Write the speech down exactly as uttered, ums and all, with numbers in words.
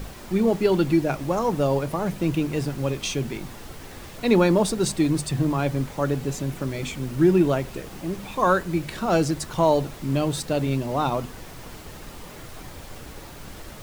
We won't be able to do that well, though, if our thinking isn't what it should be. Anyway, most of the students to whom I've imparted this information really liked it, in part because it's called No Studying Allowed.